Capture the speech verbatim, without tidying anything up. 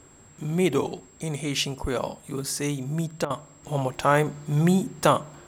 Middle in Haitian Creole, you will say mi-temps. One more time, mi-temps.